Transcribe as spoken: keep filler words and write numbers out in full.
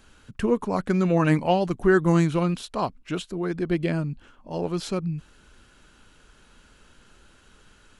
Two o'clock in the morning, all the queer goings-on stopped just the way they began, all of a sudden.